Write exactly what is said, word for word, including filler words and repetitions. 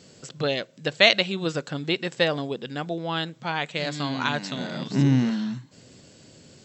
But the fact that he was a convicted felon with the number one podcast mm. on iTunes. Mm.